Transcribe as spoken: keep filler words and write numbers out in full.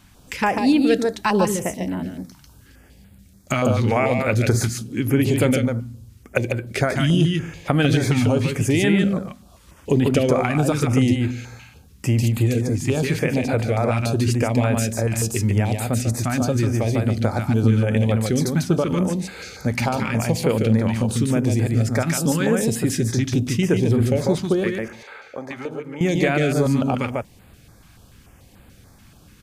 K I wird, wird alles verändern. Ähm, also das ist, würde ich jetzt sagen, also K I haben wir natürlich schon häufig gesehen. Und ich und glaube, eine Sache, die, die, die, die, die sehr viel verändert hat, war natürlich damals, als im Jahr zweitausendzweiundzwanzig, das weiß ich noch, da hatten wir so eine Innovationsmesse bei uns. Da kam ein Softwareunternehmen auf uns zu und meinte, sie hätten was ganz Neues, das hieß jetzt G P T, das ist so ein Forschungsprojekt. Und sie würden mit mir gerne so ein